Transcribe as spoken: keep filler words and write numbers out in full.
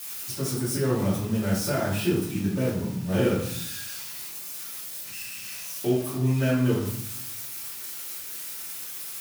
specificeren att hon menar särskilt i the bedroom. Right? Och hon nämner